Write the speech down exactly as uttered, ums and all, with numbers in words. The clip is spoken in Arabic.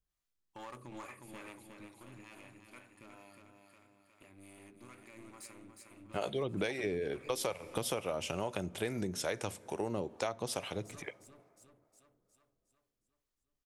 هو رقم واحد فعلا في كل حاجة، يعني تراك يعني دورك جاي مثلا مثلا لا بفتح دورك ده بفتح التراك. كسر كسر عشان هو كان ترندنج ساعتها في الكورونا وبتاع، كسر حاجات بالظبط كتير. بالظبط.